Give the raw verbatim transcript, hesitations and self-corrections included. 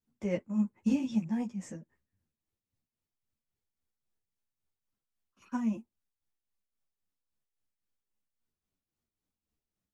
て、うん、いえいえ、ないです。はい。